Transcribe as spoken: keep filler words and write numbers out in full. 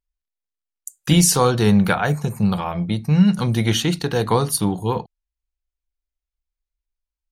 Dies soll den geeigneten Rahmen bieten, um die Geschichte der Goldsuche